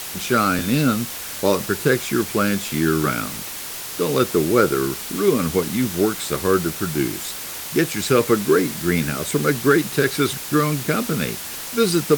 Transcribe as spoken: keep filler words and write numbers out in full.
shine in while it protects your plants year-round. Don't let the weather ruin what you've worked so hard to produce. Get yourself a great greenhouse from a great Texas-grown company. Visit the